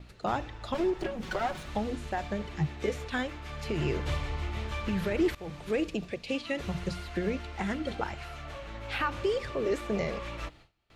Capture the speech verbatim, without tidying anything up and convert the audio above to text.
God coming through God's own servant at this time to you. Be ready for great impartation of the Spirit and life. Happy listening.